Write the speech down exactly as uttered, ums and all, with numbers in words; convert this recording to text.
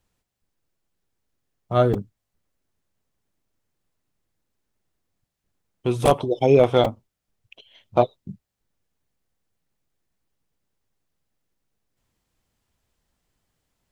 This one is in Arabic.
ايوه بالظبط، دي حقيقة فعلا. طب